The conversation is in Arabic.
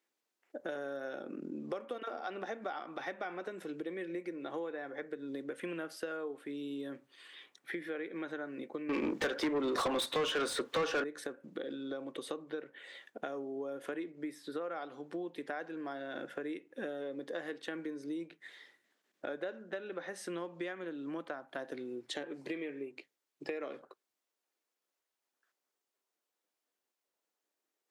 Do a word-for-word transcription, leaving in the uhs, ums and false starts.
آه برضو انا انا بحب بحب عامه في البريمير ليج ان هو ده، يعني بحب ان يبقى فيه منافسه وفي في فريق مثلا يكون ترتيبه ال خمستاشر ال ستاشر يكسب المتصدر، او فريق بيصارع على الهبوط يتعادل مع فريق آه متأهل تشامبيونز ليج. آه ده ده اللي بحس ان هو بيعمل المتعه بتاعه البريمير ليج. انت ايه رايك؟